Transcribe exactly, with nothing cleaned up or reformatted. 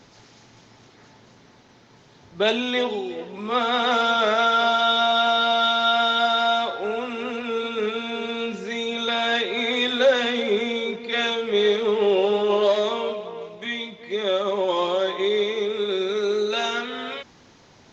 بلغ ما أنزل إليك من ربك وإن لم